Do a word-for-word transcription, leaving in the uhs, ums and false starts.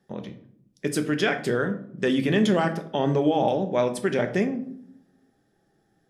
Apology. It's a projector that you can interact on the wall while it's projecting.